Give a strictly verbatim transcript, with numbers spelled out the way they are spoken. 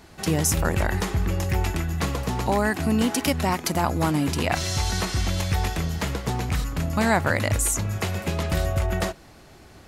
ideas further, or who need to get back to that one idea, wherever it is.